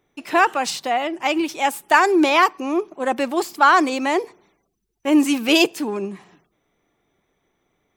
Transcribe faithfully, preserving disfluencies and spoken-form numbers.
die Körperstellen eigentlich erst dann merken oder bewusst wahrnehmen, wenn sie wehtun.